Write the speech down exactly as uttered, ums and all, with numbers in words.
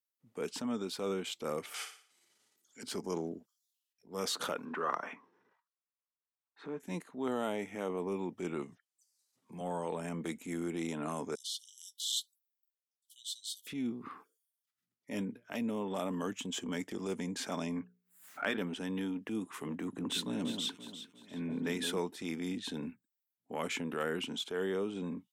But some of this other stuff, it's a little less cut and dry. So I think where I have a little bit of moral ambiguity and all this, it's just a few, and I know a lot of merchants who make their living selling items. I knew Duke from Duke and Slims, and they sold T Vs and washer and dryers and stereos, and